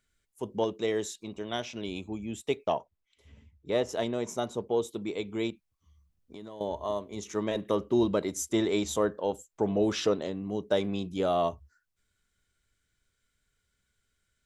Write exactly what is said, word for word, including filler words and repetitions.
football players internationally who use TikTok. Yes, I know it's not supposed to be a great, you know, um, instrumental tool, but it's still a sort of promotion and multimedia